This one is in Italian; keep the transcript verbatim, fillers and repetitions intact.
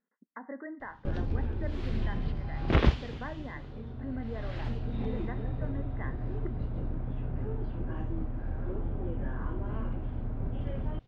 Ha frequentato la Western Kentucky State per vari anni prima di arruolarsi nell'esercito americano.